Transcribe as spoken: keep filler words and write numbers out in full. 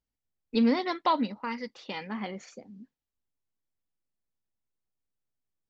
你们那边爆米花是甜的还是咸的？